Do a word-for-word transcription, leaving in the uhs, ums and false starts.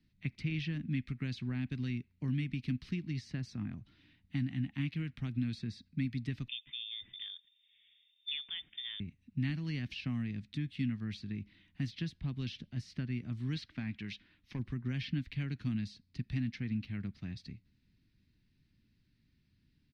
Ectasia may progress rapidly or may be completely sessile, and an accurate prognosis may be difficult. Natalie Afshari of Duke University has just published a study of risk factors for progression of keratoconus to penetrating keratoplasty.